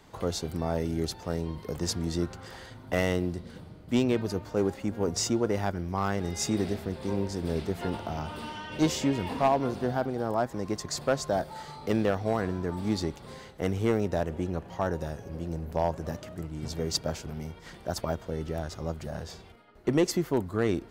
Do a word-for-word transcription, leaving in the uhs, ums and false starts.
course of my years playing uh, this music, and being able to play with people and see what they have in mind and see the different things and the different uh, issues and problems they're having in their life, and they get to express that in their horn and in their music, and hearing that and being a part of that and being involved in that community is very special to me. That's why I play jazz. I love jazz. It makes me feel great.